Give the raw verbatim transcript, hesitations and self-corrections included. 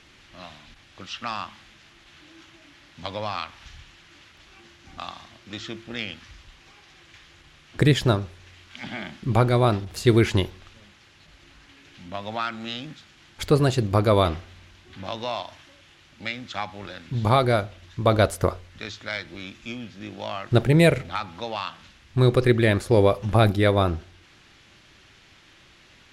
Krishna, Bhagavan, the Supreme. Кришна, Бхагаван, Всевышний. Что значит Бхагаван? Бхага – богатство. Например, мы употребляем слово Бхагьяван.